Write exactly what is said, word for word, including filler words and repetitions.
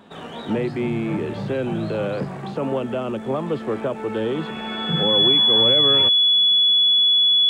maybe send uh, someone down to Columbus for a couple of days or a week or whatever.